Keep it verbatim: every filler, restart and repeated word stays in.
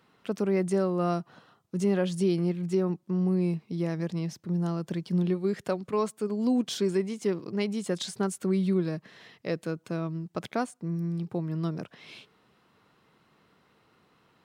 которую я делала в день рождения, где мы, я, вернее, вспоминала треки нулевых, там просто лучшие. Зайдите, найдите от шестнадцатого июля этот э, подкаст, не помню номер.